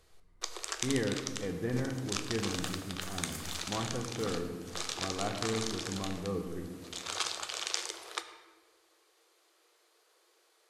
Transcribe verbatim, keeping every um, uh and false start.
Here, a dinner was given in Jesus' honor. Martha served, while Lazarus was among those